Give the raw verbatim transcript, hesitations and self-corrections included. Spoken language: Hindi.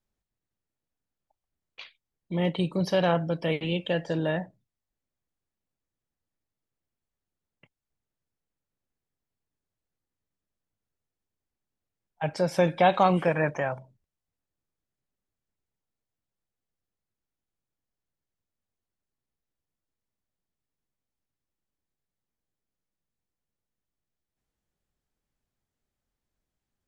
मैं ठीक हूँ सर। आप बताइए क्या चल रहा है। अच्छा सर, क्या काम कर रहे थे आप।